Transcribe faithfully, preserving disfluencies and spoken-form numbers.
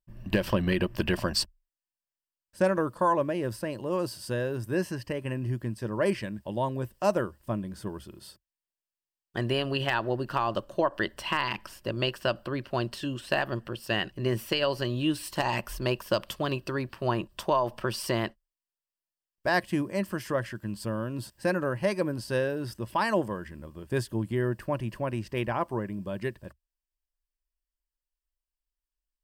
definitely made up the difference. Senator Karla May of Saint Louis says this is taken into consideration along with other funding sources. And then we have what we call the corporate tax that makes up three point two seven percent. And then sales and use tax makes up twenty-three point one two percent. Back to infrastructure concerns, Senator Hageman says the final version of the fiscal year twenty twenty state operating budget that